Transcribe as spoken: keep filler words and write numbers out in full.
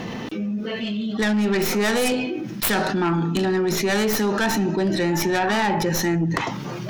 La Universidad de Chapman y la Universidad de Soka se encuentran en ciudades adyacentes.